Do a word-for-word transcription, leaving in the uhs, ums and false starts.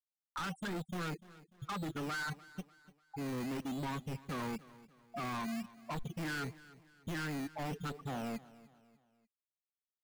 I'd say for probably the last uh, maybe month or so, um, up here hearing altar calls